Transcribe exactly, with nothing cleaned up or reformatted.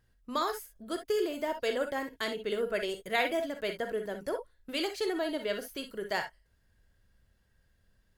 mass, గుత్తి లేదా Peloton అని పిలువబడే రైడర్ల పెద్ద బృందంతో విలక్షణమైన వ్యవస్థీకృత